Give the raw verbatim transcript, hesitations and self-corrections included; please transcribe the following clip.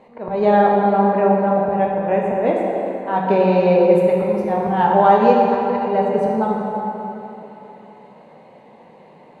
que vaya un hombre o una mujer a correr, ¿sabes? A que, este, ¿cómo se llama? O alguien a las que es una